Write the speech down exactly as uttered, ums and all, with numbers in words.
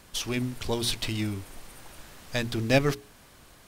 swim closer to you, and to never